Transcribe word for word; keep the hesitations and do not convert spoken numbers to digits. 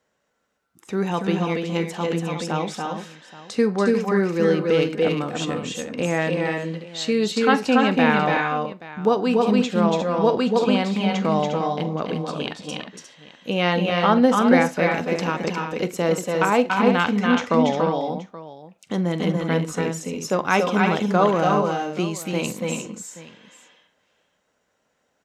through helping, through helping your kids, helping, helping yourself, yourself to work, to work through really big, big emotions. emotions. And, and she was she talking, talking about, about what we, what control, we control, what we what can, we can control, control, and what, and we, what can't. we can't. And, and on this on graphic, graphic at the topic, topic it, says, it says, I cannot, I cannot control, control, and then and in parentheses, so I can, so I can let go, let go of these things. things.